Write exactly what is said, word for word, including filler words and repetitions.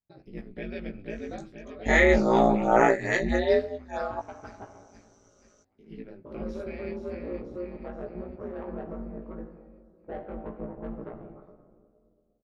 Y en vez de venderlas, y entonces